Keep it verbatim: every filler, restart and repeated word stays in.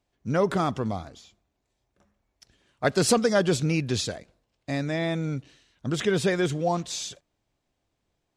No compromise. All right, there's something I just need to say. And then I'm just going to say this once.